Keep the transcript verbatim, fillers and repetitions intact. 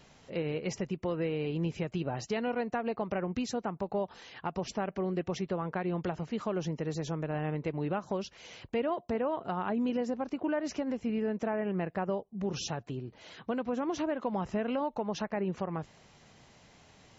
eh, este tipo de iniciativas. Ya no es rentable comprar un piso, tampoco apostar por un depósito bancario a un plazo fijo, los intereses son verdaderamente muy bajos, pero, pero hay miles de particulares que han decidido entrar en el mercado bursátil. Bueno, pues vamos a ver cómo hacerlo, cómo sacar información